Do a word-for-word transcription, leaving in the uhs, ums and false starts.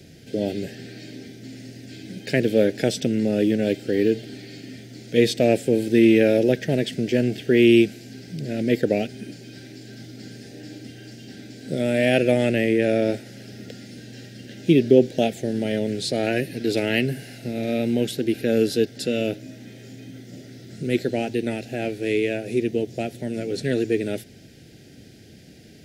one. Kind of a custom uh, unit I created based off of the uh, electronics from Gen three uh, MakerBot. Uh, I added on a uh, heated build platform of my own si design, uh, mostly because it uh, MakerBot did not have a uh, heated build platform that was nearly big enough